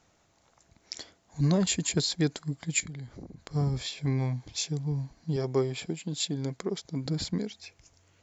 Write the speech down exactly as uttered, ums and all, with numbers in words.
у нас сейчас свет выключили по всему селу я боюсь очень сильно просто до смерти